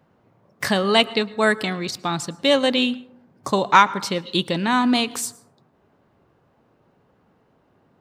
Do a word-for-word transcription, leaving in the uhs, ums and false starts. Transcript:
collective work and responsibility, cooperative economics,